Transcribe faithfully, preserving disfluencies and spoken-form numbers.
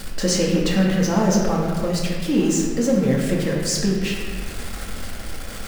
To say he turned his eyes upon the cloister keys is a mere figure of speech.